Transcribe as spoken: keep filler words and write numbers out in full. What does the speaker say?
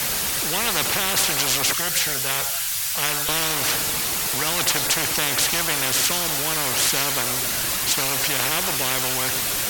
One of the passages of Scripture that I love relative to Thanksgiving is Psalm one oh seven. So if you have a Bible with